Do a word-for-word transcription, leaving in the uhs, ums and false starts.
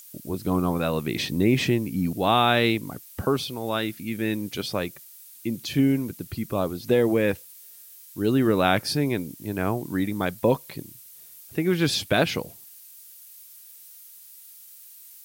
what's going on with Elevation Nation, E Y, my personal life, even just like in tune with the people I was there with, really relaxing and, you know, reading my book. And I think it was just special.